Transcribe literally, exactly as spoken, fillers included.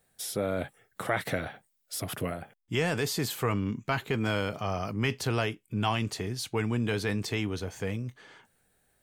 It's uh, Cracker software. Yeah, this is from back in the uh, mid to late nineties when Windows N T was a thing.